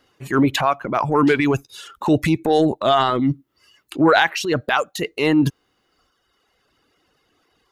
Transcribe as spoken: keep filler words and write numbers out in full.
hear me talk about horror movie with cool people. Um, we're actually about to end